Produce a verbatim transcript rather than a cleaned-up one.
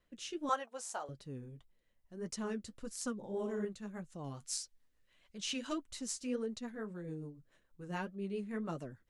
What she wanted was solitude, and the time to put some order into her thoughts, and she hoped to steal into her room without meeting her mother,